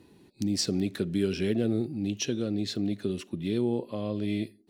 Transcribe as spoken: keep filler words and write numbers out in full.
Nisam nikad bio željan ničega, nisam nikad oskudjevao, ali